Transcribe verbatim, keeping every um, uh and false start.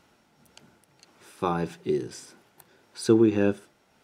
five is. So we have